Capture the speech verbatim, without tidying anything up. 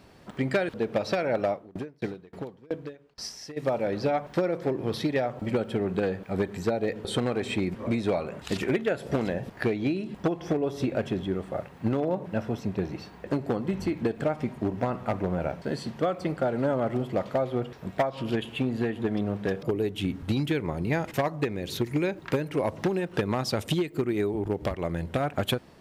prin care deplasarea la urgențele de cod verde se va realiza fără folosirea mijloacelor de avertizare sonore și vizuale. Deci legea spune că ei pot folosi acest girofar. Nouă ne-a fost interzis. În condiții de trafic urban aglomerat. Sunt situații în care noi am ajuns la cazuri în patruzeci cincizeci de minute. Colegii din Germania fac demersurile pentru a pune pe masa fiecărui europarlamentar această